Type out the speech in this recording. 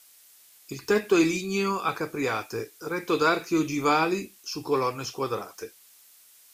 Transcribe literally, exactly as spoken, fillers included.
Il tetto è ligneo a capriate, retto da archi ogivali su colonne squadrate.